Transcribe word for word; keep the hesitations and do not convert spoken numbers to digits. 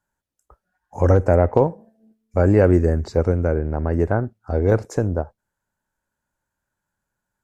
Horretarako, baliabideen zerrendaren amaieran agertzen da.